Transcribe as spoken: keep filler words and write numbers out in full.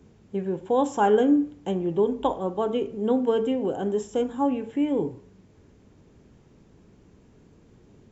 if you fall silent and you don't talk about it nobody will understand how you feel